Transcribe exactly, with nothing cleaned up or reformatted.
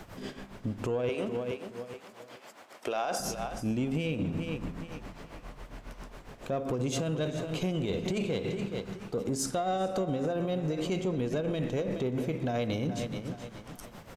drawing plus living का position रखेंगे, ठीक है। तो इसका तो मेजरमेंट देखिए, जो मेजरमेंट है टेन फीट नाइन इंच,